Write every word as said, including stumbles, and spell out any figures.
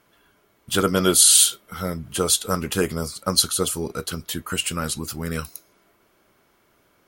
Gediminas had just undertaken an unsuccessful attempt to Christianize Lithuania.